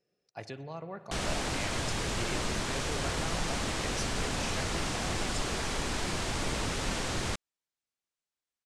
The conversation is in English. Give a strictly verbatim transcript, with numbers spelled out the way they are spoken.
I did a lot of work on that, and it's immediately available right now. I think it's